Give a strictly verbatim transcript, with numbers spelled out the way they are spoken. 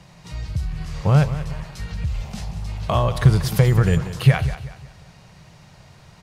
What? Oh, it's because it's favorited. Yeah.